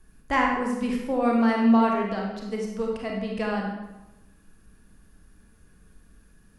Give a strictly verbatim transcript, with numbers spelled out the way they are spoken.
That was before my martyrdom to this book had begun.